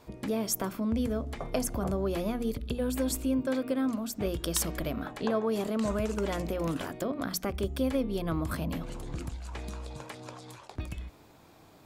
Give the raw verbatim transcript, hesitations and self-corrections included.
Ya está fundido, es cuando voy a añadir los doscientos gramos de queso crema. Lo voy a remover durante un rato hasta que quede bien homogéneo.